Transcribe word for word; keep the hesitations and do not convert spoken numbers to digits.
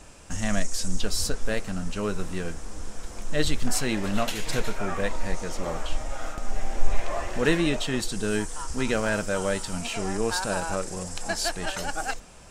hammocks and just sit back and enjoy the view. As you can see, we're not your typical backpackers lodge. Whatever you choose to do, we go out of our way to ensure your stay at Hopewell is special.